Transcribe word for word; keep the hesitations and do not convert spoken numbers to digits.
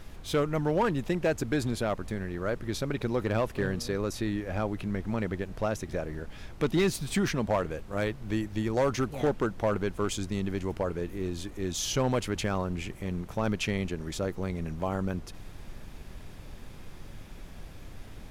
So number one, you'd think that's a business opportunity, right? Because somebody could look at healthcare and say, let's see how we can make money by getting plastics out of here. But the institutional part of it, right? The the larger yeah. corporate part of it versus the individual part of it is is so much of a challenge in climate change and recycling and environment.